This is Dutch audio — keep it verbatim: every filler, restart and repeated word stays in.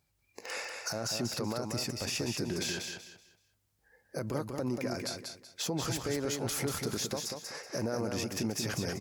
Asymptomatische patiënten dus. Er brak paniek uit. Sommige spelers ontvluchtten de stad en namen de ziekte met zich mee.